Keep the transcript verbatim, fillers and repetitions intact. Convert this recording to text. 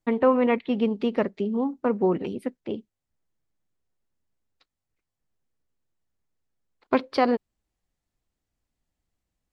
घंटों मिनट की गिनती करती हूँ पर बोल नहीं सकती, पर चल